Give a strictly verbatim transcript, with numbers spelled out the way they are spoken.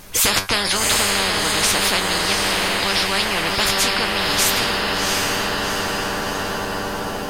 Certains autres membres de sa famille rejoignent le Parti communiste.